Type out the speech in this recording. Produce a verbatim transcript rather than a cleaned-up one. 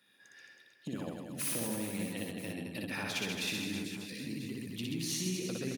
you know, forming and, and, and pasturing to, do you see a big